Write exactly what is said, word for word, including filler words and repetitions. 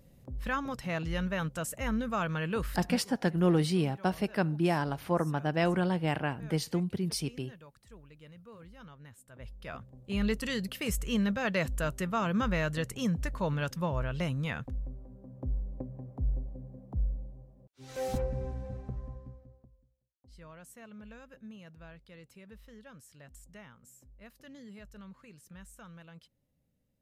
Framåt helgen väntas ännu varmare luft. Aquesta tecnologia va fer canviar la forma de veure la guerra des d'un principi. Enligt Rydqvist innebär detta att det varma vädret inte kommer att vara länge. Chiara Selmelöv medverkar i T V fyrans Let's Dance efter nyheten om skilsmässan mellan